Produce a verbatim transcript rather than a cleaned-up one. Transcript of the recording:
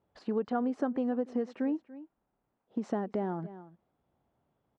You would tell me something of its history? He sat down.